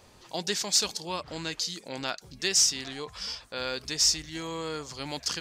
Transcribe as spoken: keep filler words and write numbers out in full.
En défenseur droit, on a qui? On a Desilio. Euh, Desilio, vraiment très